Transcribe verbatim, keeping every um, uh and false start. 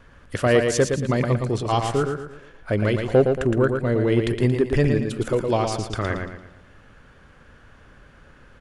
If I accepted my uncle's offer, I might hope to work my way to independence without loss of time.